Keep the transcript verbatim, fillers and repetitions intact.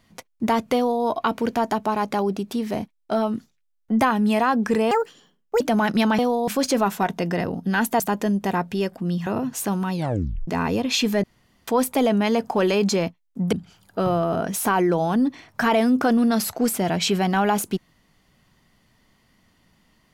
Dar Teo a purtat aparate auditive. Uh, da, mi-era greu. Uite, mi-a mai a fost ceva foarte greu. În asta a stat în terapie cu Mihră să mai iau de aer și ved fostele mele colege de uh, salon care încă nu născuseră și veneau la spital.